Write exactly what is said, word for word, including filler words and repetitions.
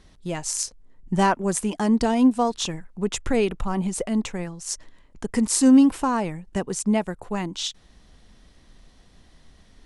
Yes, that was the undying vulture which preyed upon his entrails, the consuming fire that was never quenched.